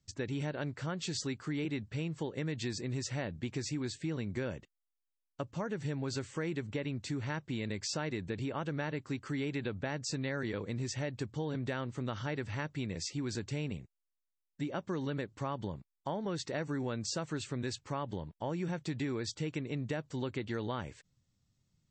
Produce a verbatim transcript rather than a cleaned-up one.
that he had unconsciously created painful images in his head because he was feeling good. A part of him was afraid of getting too happy and excited that he automatically created a bad scenario in his head to pull him down from the height of happiness he was attaining. The upper limit problem. Almost everyone suffers from this problem. All you have to do is take an in-depth look at your life.